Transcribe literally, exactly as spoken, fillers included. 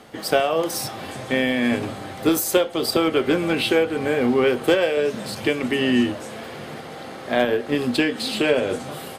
House, and this episode of In the Shed and with Ed is going to be at, in Jake's shed.